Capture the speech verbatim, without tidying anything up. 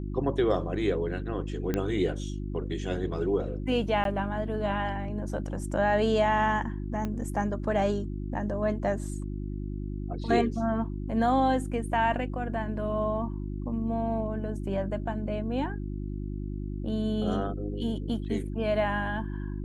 ¿Cómo te va, María? Buenas noches, buenos días, porque ya es de madrugada. Sí, ya es la madrugada y nosotros todavía dando, estando por ahí, dando vueltas. Así es. Bueno, no, es que estaba recordando como los días de pandemia y, Ah, y, y sí, quisiera